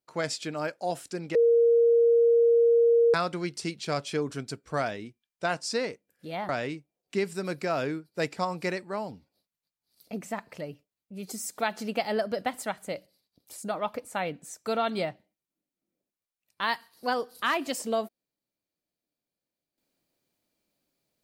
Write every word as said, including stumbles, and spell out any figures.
question I often get. How do we teach our children to pray? That's it. Yeah. Pray, give them a go. They can't get it wrong. Exactly. You just gradually get a little bit better at it. It's not rocket science. Good on you. I, well, I just love